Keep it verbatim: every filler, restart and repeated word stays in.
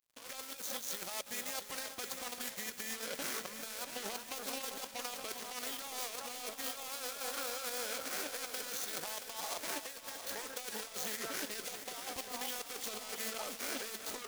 गल सहाबी ने अपने बचपन की की दी है। मैं मुहम्मद को अज अपना बचपन याद आ गया है। मेरे सहाबा छोटा जिहा सी, बाप दुनिया तो चला गया, छोटा